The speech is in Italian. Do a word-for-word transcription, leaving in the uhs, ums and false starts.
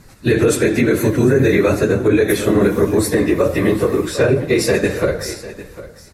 Le prospettive future derivate da quelle che sono le proposte in dibattimento a Bruxelles e i side effects.